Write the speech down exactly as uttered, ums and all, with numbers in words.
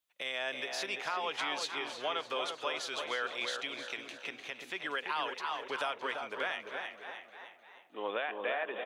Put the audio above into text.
And, and City College, City College is, is one of those places, places where a student can, can, can, can figure it out without breaking the bank. Well, that, that is